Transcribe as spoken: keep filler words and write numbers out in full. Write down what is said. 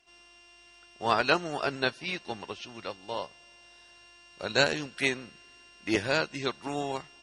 واعلموا أن فيكم رسول الله. فلا يمكن لهذه الروح